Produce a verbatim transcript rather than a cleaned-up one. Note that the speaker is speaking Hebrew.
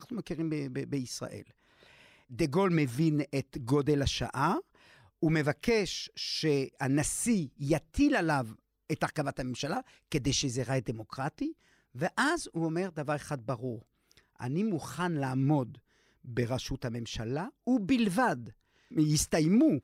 אנחנו מכירים ב- ב- בישראל. דה גול מבין את גודל השעה, הוא מבקש שהנשיא יטיל עליו את הרכבת הממשלה, כדי שזה יראה דמוקרטי, ואז הוא אומר דבר אחד ברור, אני מוכן לעמוד בראשות הממשלה, ובלבד, יסתיימו